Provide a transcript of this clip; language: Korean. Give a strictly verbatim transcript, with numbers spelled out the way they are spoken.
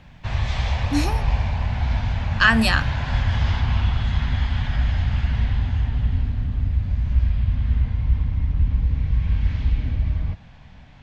아니야.